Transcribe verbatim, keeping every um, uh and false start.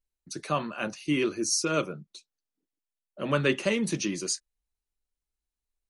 to come and heal his servant. And when they came to Jesus,